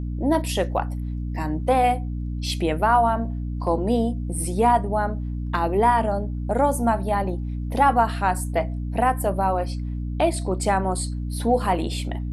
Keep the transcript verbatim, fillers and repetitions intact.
Na przykład canté, śpiewałam, comí, zjadłam, hablaron, rozmawiali, trabajaste, pracowałeś, escuchamos, słuchaliśmy.